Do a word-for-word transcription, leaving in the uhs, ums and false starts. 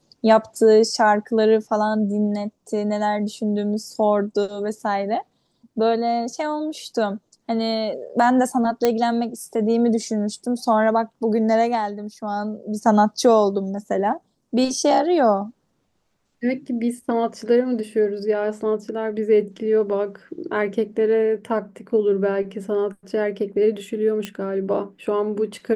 yaptığı şarkıları falan dinletti, neler düşündüğümü sordu vesaire. Böyle şey olmuştu. Hani ben de sanatla ilgilenmek istediğimi düşünmüştüm. Sonra bak bugünlere geldim, şu an bir sanatçı oldum mesela. Bir işe yarıyor. Demek ki biz sanatçılara mı düşüyoruz ya? Sanatçılar bizi etkiliyor bak. Erkeklere taktik olur belki. Sanatçı erkekleri düşürüyormuş galiba. Şu an bu